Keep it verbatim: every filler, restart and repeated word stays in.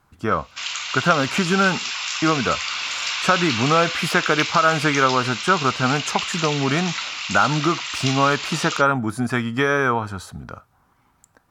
할게요. 그렇다면 퀴즈는 이겁니다. 차디, 문어의 피 색깔이 파란색이라고 하셨죠? 그렇다면 척추동물인 남극 빙어의 피 색깔은 무슨 색이게요? 하셨습니다.